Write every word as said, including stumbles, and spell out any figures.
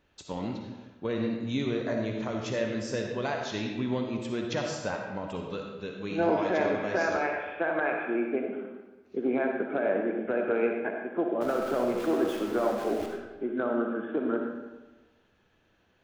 when you and your co-chairman said, well, actually, we want you to adjust that model that, that we... No, Sam, Sam, Sam actually thinks if he has the players, he can play very effective football. I know Tony Pulis, for example, is known as a similar